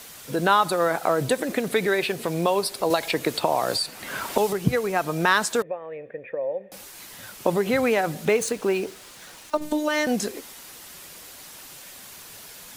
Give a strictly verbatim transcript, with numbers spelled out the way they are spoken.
The knobs are, are a different configuration from most electric guitars. Over here we have a master volume control. Over here we have basically a blend